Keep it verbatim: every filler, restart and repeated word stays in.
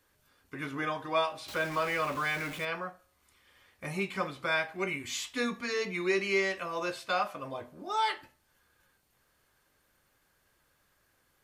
because we don't go out and spend money on a brand new camera. And he comes back, what are you, stupid, you idiot, and all this stuff. And I'm like, what?